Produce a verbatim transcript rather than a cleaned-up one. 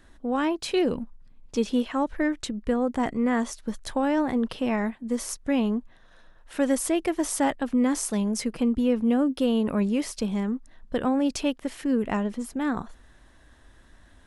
Why, too, did he help her to build that nest with toil and care this spring, for the sake of a set of nestlings who can be of no gain or use to him, but only take the food out of his mouth?